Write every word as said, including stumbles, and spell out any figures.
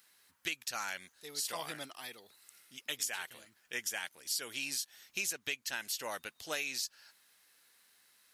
big time They would star. Call him an idol. Exactly, exactly. So he's he's a big time star, but plays